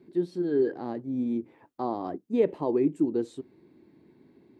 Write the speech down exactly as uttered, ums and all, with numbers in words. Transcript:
就是呃以呃夜跑为主的时